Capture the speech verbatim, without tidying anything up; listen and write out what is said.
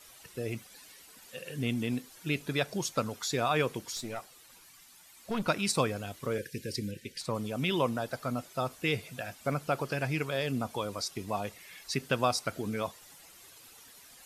niin, niin liittyviä kustannuksia, ajoituksia. Kuinka isoja nämä projektit esimerkiksi on ja milloin näitä kannattaa tehdä? Kannattaako tehdä hirveän ennakoivasti vai sitten vasta kun jo